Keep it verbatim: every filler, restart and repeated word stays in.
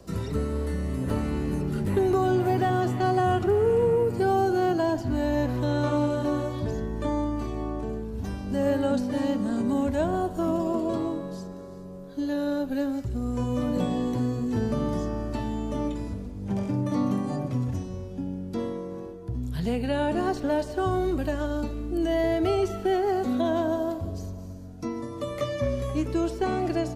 Volverás al arrullo de las rejas de los enamorados labradores. Alegrarás la sombra de mis cejas y tu sangre